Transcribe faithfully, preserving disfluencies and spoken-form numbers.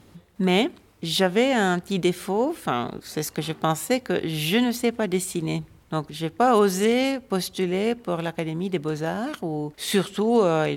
Mais j'avais un petit défaut, enfin, c'est ce que je pensais, que je ne sais pas dessiner. Donc, je n'ai pas osé postuler pour l'Académie des Beaux-Arts, où surtout, euh,